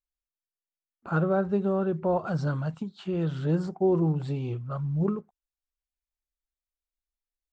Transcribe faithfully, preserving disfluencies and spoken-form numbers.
پروردگار با عظمتی که رزق و روزی و ملک